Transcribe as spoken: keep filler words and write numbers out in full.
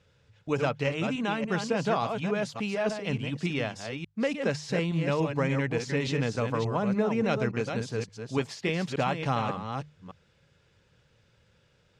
With up to eighty-nine percent off U S P S and U P S. Make the same no-brainer decision as over one million other businesses with Stamps dot com.